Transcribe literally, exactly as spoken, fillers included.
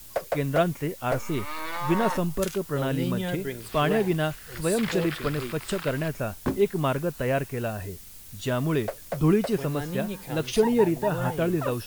केंद्रांचे आरसे विनासंपर्क प्रणालीमध्ये पाण्याविना स्वयंचलितपणे स्वच्छ करण्याचा एक मार्ग तयार केला आहे, ज्यामुळे धुळीची समस्या लक्षणीयरित्या हाताळली जाऊ शकते.